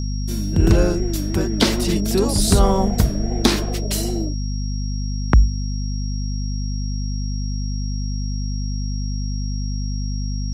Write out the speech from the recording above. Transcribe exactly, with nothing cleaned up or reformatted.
Le petit ourson.